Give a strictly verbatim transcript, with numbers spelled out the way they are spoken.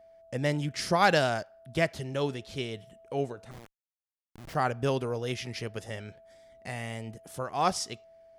And then you try to get to know the kid over time, try to build a relationship with him. And for us, it